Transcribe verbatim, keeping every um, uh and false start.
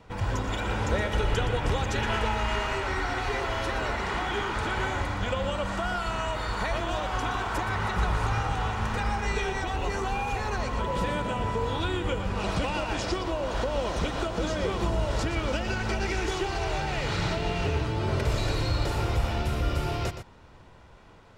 They have to double clutch it. You don't want to foul. Hayward contact and the foul. Got him. Are you kidding? I cannot believe it. Picked up his dribble. Four. Picked up his dribble. Two. They're not going to get a shot away.